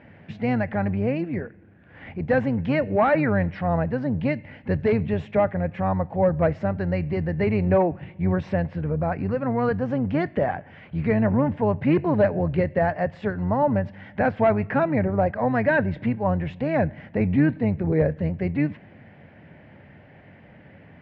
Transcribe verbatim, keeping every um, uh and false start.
understand that kind of behavior. It doesn't get why you're in trauma. It doesn't get that they've just struck on a trauma chord by something they did that they didn't know you were sensitive about. You live in a world that doesn't get that. You get in a room full of people that will get that at certain moments. That's why we come here to be like, oh my God, these people understand. They do think the way I think. They do